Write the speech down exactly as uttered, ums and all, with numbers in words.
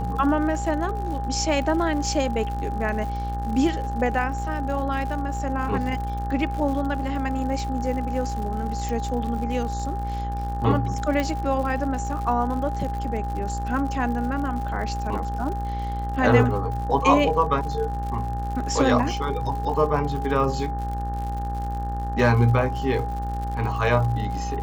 Ama mesela bu bir şeyden aynı şeyi bekliyorum. Yani bir bedensel bir olayda mesela, Hı hı. hani, grip olduğunda bile hemen iyileşmeyeceğini biliyorsun. Bunun bir süreç olduğunu biliyorsun. Hı Ama hı. psikolojik bir olayda mesela anında tepki bekliyorsun. Hem kendinden hem karşı Hı. taraftan. Hani, Evet, evet. O da eee o da bence Hı. Hı, O ya, söyle. şöyle, o o da bence birazcık yani belki, hani, hayat bilgisi